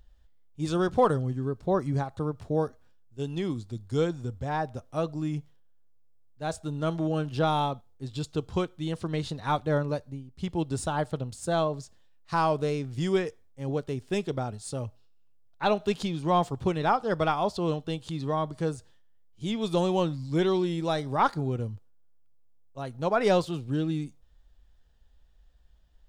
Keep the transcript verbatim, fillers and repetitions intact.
He's a reporter. When you report, you have to report the news, the good, the bad, the ugly. That's the number one job, is just to put the information out there and let the people decide for themselves how they view it and what they think about it. So I don't think he was wrong for putting it out there, but I also don't think he's wrong because he was the only one literally like rocking with him. Like nobody else was really.